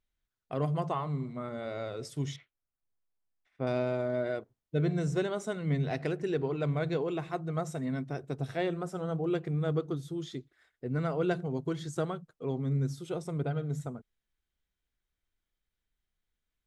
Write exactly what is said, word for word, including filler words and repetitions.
اروح مطعم آه، سوشي. ف ده بالنسبه لي مثلا من الاكلات اللي بقول لما اجي اقول لحد مثلا، يعني انت تتخيل مثلا وانا بقول لك ان انا باكل سوشي، ان انا اقول لك ما باكلش سمك رغم ان السوشي اصلا بيتعمل من السمك.